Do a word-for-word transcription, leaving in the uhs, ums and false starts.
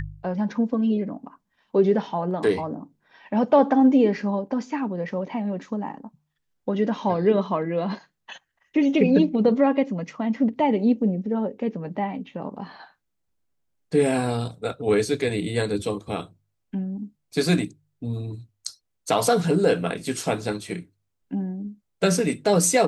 呃，像冲锋衣这种吧，我觉得好冷好对，冷。然后到当地的时候，到下午的时候太阳又出来了，我觉得好热好热，就是这个衣服都不知道该怎么穿，特别带的衣服你不知道该怎么带，你知道吧？对啊，那我也是跟你一样的状况，嗯就是你，嗯，早上很冷嘛，你就穿上去，嗯，但是你到下